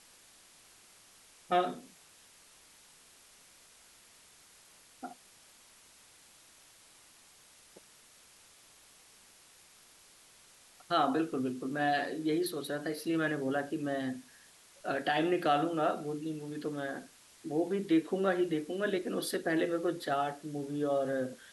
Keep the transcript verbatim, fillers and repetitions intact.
हाँ हाँ, बिल्कुल बिल्कुल, मैं यही सोच रहा था, इसलिए मैंने बोला कि मैं टाइम निकालूंगा, भूतनी मूवी तो मैं वो भी देखूंगा ही देखूंगा, लेकिन उससे पहले मेरे को जाट मूवी और